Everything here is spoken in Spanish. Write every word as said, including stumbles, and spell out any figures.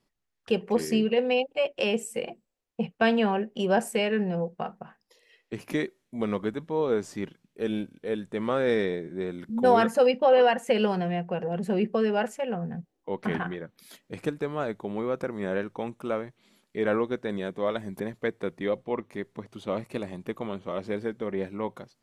que Ok. posiblemente ese español iba a ser el nuevo papa. Es que, bueno, ¿qué te puedo decir? El, el tema de, del No, cómo arzobispo de Barcelona, me acuerdo, arzobispo de Barcelona. Ok, Ajá. mira, es que el tema de cómo iba a terminar el cónclave era algo que tenía toda la gente en expectativa porque, pues tú sabes que la gente comenzó a hacerse teorías locas.